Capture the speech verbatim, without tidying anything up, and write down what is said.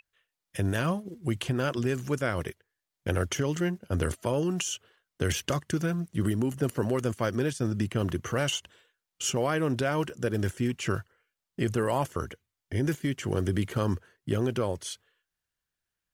And now we cannot live without it. And our children and their phones, they're stuck to them. You remove them for more than five minutes and they become depressed. So I don't doubt that in the future, if they're offered, in the future when they become young adults,